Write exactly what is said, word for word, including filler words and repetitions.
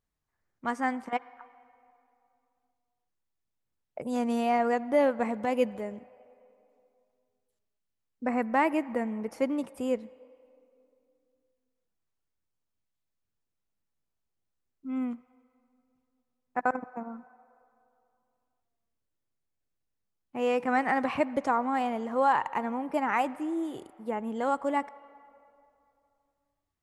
مثلا فراخ. يعني هي بجد بحبها جدا. بحبها جدا، بتفيدني كتير. امم. اه طبعا. هي كمان انا بحب طعمها، يعني اللي هو انا ممكن عادي، يعني اللي هو اكلها.